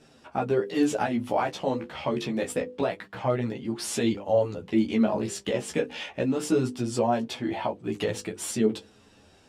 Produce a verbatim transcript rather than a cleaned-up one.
Uh, there is a Viton coating, that's that black coating that you'll see on the M L S gasket, and this is designed to help the gasket seal